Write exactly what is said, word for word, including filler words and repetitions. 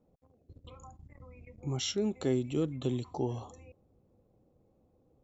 машинка идет далеко